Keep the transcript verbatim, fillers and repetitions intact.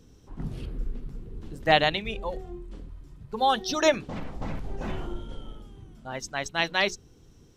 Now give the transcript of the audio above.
Is that enemy? Oh, come on, shoot him! Nice, nice, nice, nice.